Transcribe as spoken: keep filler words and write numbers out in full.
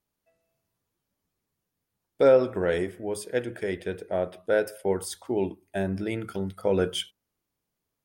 Belgrave was educated at Bedford School and Lincoln College.